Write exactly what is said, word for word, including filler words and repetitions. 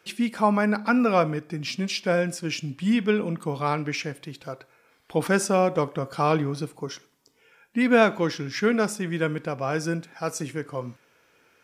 wie kaum ein anderer mit den Schnittstellen zwischen Bibel und Koran beschäftigt hat. Professor Doktor Karl Josef Kuschel. Lieber Herr Kuschel, schön, dass Sie wieder mit dabei sind. Herzlich willkommen.